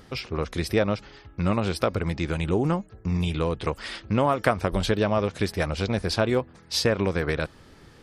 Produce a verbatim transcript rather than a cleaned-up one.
los cristianos, no nos está permitido ni lo uno ni lo otro. No alcanza con ser llamados cristianos, es necesario serlo de veras.